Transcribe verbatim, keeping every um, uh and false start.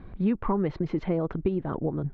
You promised Missus Hale to be that woman.